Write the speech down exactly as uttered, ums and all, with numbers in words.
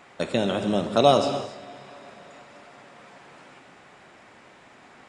كان عثمان خلاص